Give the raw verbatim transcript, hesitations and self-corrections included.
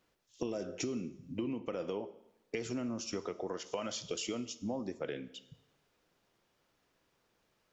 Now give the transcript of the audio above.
L'adjunt d'un operador és una noció que correspon a situacions molt diferents.